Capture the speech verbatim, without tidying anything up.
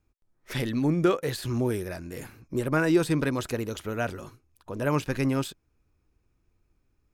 El mundo es muy grande. Mi hermana y yo siempre hemos querido explorarlo. Cuando éramos pequeños